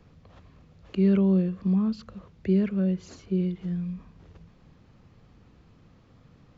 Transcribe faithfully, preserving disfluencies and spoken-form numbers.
герои в масках первая серия